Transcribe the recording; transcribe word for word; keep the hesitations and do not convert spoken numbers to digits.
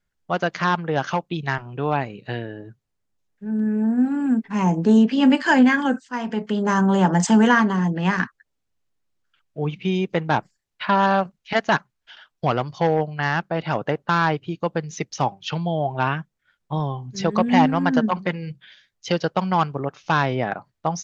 ว่าจะข้ามเรือเข้าปีนังด้วยเอออืมแผนดีพี่ยังไม่เคยนั่งรถไฟไปปีนังเลยอ่ะมันใช้เวลานานไหมอ่ะอุ้ยพี่เป็นแบบถ้าแค่จากหัวลำโพงนะไปแถวใต้ๆพี่ก็เป็นสิบสองชั่วโมงละอ๋ออืเชลก็แพลนว่ามันจะต้องเป็นมเชลจะต้องนอนบนรถไฟอ่ะต้อง